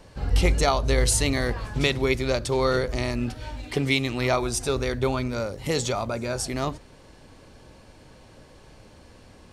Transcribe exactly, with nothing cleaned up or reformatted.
kicked out their singer midway through that tour, and conveniently I was still there doing the his job, I guess, you know.